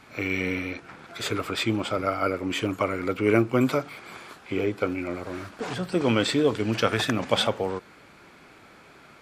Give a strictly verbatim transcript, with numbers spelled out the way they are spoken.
eh, que se lo ofrecimos a la, a la comisión para que la tuviera en cuenta, y ahí terminó la reunión. Yo estoy convencido que muchas veces nos pasa por